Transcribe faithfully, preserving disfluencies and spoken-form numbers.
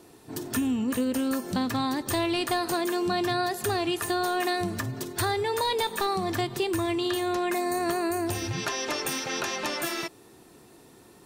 ಮೂರು ರೂಪವ ತಳೆದ ಹನುಮನ ಸ್ಮರಿಸೋಣ, ಹನುಮನ ಪಾದಕ್ಕೆ ಮಣಿಯೋಣ.